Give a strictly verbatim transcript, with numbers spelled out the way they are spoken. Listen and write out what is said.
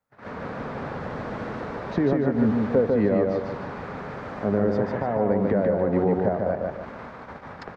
two hundred thirty yards, and there is a howling gale when you walk out there.